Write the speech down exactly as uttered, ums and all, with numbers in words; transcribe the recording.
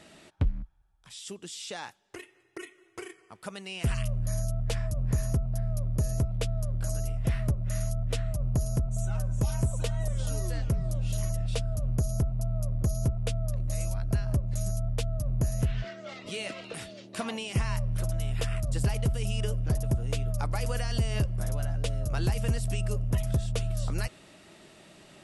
I shoot a shot. I'm coming in hot. Coming in hot. Shoot that. Shoot that shot. Hey, why not? Yeah, coming in hot. Coming in hot. Just like the fajita. Like the fajita. I write what I live. Write what I live. My life in the speaker.